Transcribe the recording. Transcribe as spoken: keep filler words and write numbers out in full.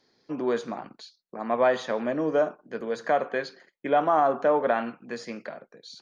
dues mans, la mà baixa o menuda de dues cartes i la mà alta o gran de cinc cartes.